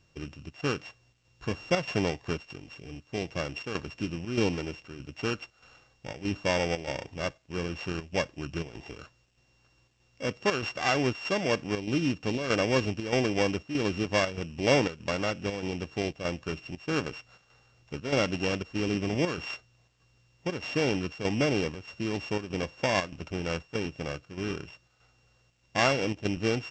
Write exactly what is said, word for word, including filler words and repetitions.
to the church. Professional Christians in full-time service do the real ministry of the church while we follow along, not really sure what we're doing here. At first, I was somewhat relieved to learn I wasn't the only one to feel as if I had blown it by not going into full-time Christian service. But then I began to feel even worse. What a shame that so many of us feel sort of in a fog between our faith and our careers. I am convinced